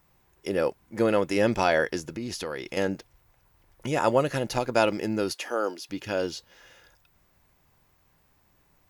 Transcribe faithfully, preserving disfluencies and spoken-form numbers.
you know, going on with the Empire is the B story. And yeah, I want to kind of talk about them in those terms because